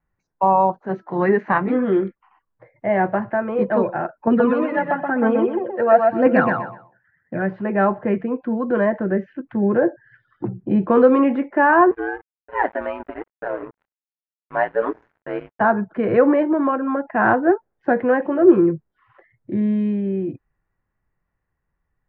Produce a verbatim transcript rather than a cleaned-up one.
esportes, essas coisas, sabe? Uhum. É, apartamento, tu, oh, condomínio de apartamento, eu acho legal. legal. Eu acho legal porque aí tem tudo, né? Toda a estrutura. E condomínio de casa, é, também é interessante. Mas eu não sei, sabe? Porque eu mesma moro numa casa, só que não é condomínio. E